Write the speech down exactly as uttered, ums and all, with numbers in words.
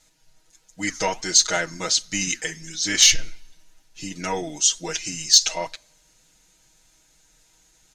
We thought this guy must be a musician. He knows what he's talking